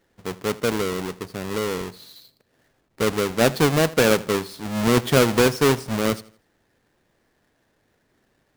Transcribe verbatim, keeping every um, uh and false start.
reporta lo, lo que son los, pues los baches, ¿no? Pero pues muchas veces no es